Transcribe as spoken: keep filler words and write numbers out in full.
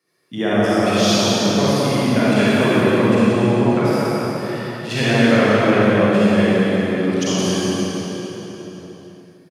Ja nazywam się Szymon Szymankowski i witam Cię w kolejnym odcinku podcastu. Dzisiaj nagrywamy kolejny odcinek dotyczący